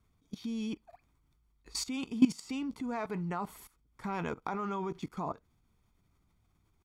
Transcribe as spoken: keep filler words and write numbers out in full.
he, he seemed to have enough kind of, I don't know what you call it,